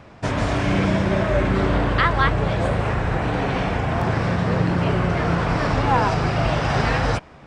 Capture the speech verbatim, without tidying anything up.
I like this.